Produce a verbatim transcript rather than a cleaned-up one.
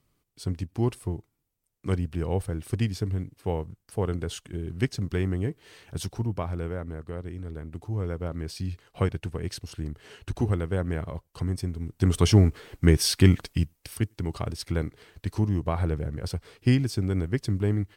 som de burde få, når de bliver overfaldet, fordi de simpelthen får, får den der øh, victim blaming, ikke? Altså kunne du bare have lavet være med at gøre det ene eller andet. Du kunne have lavet være med at sige højt, at du var eks-muslim. Du kunne have lavet være med at komme ind til en demonstration med et skilt i et frit demokratisk land. Det kunne du jo bare have lavet være med. Altså hele tiden den der victim blaming,